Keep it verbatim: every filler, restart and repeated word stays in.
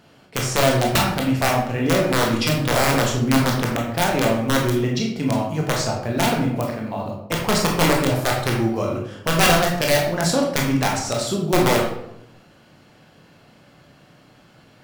Che se la banca mi fa un prelievo di cento euro sul mio conto bancario in modo illegittimo, io possa appellarmi in qualche modo. E questo è quello che ha fatto Google, ovvero mettere una sorta di tassa su Google